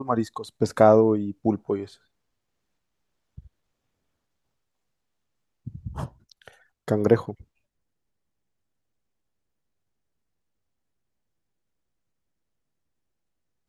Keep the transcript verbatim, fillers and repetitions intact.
mariscos, pescado y pulpo y eso. Cangrejo.